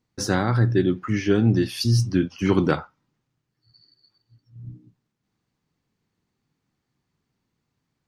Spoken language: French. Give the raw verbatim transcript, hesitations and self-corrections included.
Éléazar était le plus jeune des fils de Durda.